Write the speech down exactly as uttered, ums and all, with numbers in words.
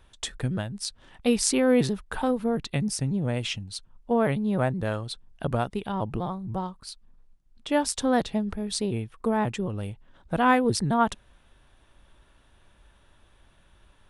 to commence a series of covert insinuations or innuendos about the oblong box, just to let him perceive gradually that I was not